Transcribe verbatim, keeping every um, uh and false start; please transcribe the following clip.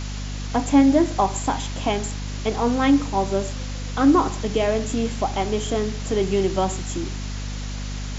Attendance of such camps and online courses are not a guarantee for admission to the university.